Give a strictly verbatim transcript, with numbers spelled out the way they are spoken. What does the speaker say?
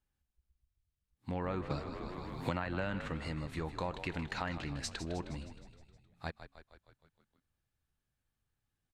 Moreover, when I learned from him of your God-given kindliness toward me, I